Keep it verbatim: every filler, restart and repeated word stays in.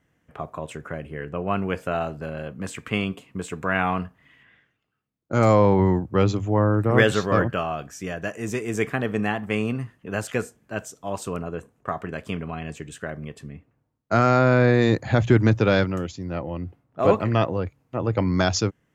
pop culture cred here. The one with uh, the Mister Pink, Mister Brown. Oh, Reservoir Dogs. Reservoir oh. Dogs. Yeah, that is it. Is it kind of in that vein? That's because that's also another property that came to mind as you're describing it to me. I have to admit that I have never seen that one. Oh, but okay. I'm not like not like a massive